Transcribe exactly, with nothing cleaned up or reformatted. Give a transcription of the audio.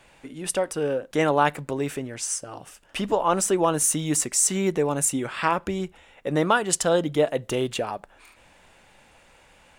You start to gain a lack of belief in yourself. People honestly want to see you succeed. They want to see you happy. And they might just tell you to get a day job.